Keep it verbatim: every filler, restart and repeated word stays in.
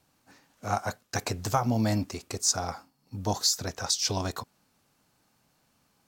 a, a také dva momenty, keď sa Boh stretá s človekom.